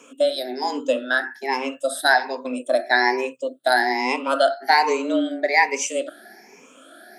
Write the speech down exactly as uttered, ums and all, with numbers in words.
E io mi monto in macchina, metto salgo con i tre cani, tutta, eh, vado, vado in Umbria, decido di